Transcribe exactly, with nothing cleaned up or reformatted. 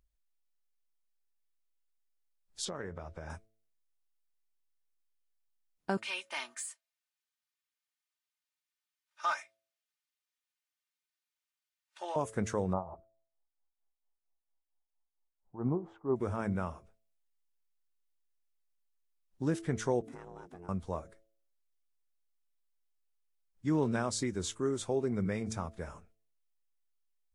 Sorry about that. Okay, thanks. Hi. Pull off control knob. Remove screw behind knob. Lift control panel up and unplug. You will now see the screws holding the main top down.